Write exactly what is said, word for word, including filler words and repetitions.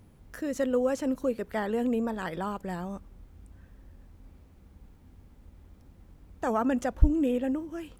คือฉันรู้ว่าฉันคุยกับแกเรื่องนี้มาหลายรอบแล้วแต่ว่ามันจะพรุ่งนี้แล้วนุ้ย